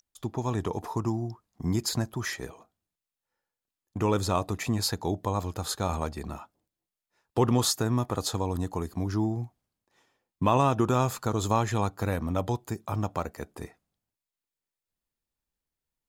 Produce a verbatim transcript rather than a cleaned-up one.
Vstupovali do obchodů, nic netušil. Dole v zátočině se koupala vltavská hladina. Pod mostem pracovalo několik mužů. Malá dodávka rozvážela krém na boty a na parkety.